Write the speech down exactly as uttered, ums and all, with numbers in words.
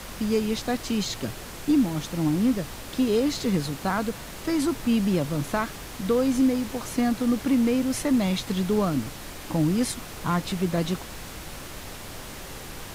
Geografia e Estatística e mostram ainda que este resultado fez o P I B avançar dois vírgula cinco por cento no primeiro semestre do ano. Com isso, a atividade